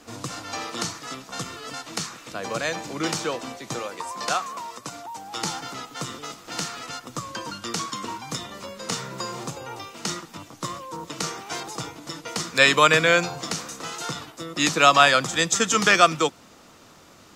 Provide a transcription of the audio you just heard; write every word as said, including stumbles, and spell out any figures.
자, 이번엔 오른쪽 찍도록 하겠습니다. 네, 이번에는 이 드라마의 연출인 최준배 감독